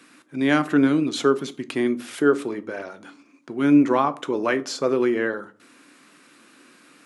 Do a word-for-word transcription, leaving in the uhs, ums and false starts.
In the afternoon, the surface became fearfully bad. The wind dropped to a light southerly air.